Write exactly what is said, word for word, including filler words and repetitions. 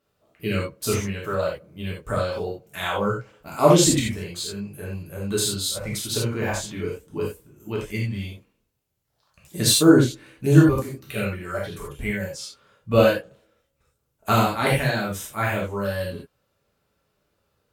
you know, social media for like, you know, probably a whole hour, I'll just see two things. And, and, and this is, I think specifically has to do with, with, with indie. Is first, these are both kind of directed towards parents, but uh, I have, I have read